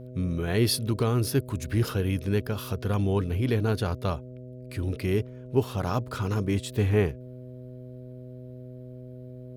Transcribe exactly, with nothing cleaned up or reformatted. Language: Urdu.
میں اس دکان سے کچھ بھی خریدنے کا خطرہ مول نہیں لینا چاہتا کیونکہ وہ خراب کھانا بیچتے ہیں۔